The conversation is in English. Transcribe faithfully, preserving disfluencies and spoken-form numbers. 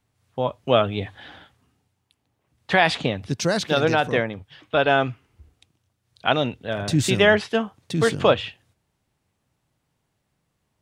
Well, well, yeah. Trash cans. The trash cans. No, they're not there anymore. But um, I don't. Uh, Too see soon. there still. Too Where's soon. Push?